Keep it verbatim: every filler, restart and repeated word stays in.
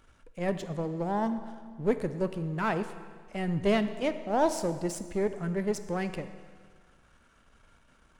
edge of a long, wicked-looking knife, and then it also disappeared under his blanket.